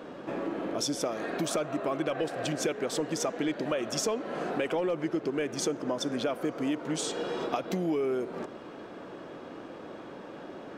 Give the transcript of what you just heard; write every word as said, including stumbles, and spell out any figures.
Parce que ça, tout ça dépendait d'abord d'une seule personne qui s'appelait Thomas Edison. Mais quand on a vu que Thomas Edison commençait déjà à faire payer plus à tout... Euh,